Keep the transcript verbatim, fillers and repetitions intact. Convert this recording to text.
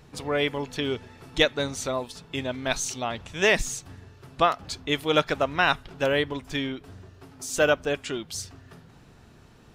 were able to get themselves in a mess like this. But if we look at the map, they're able to set up their troops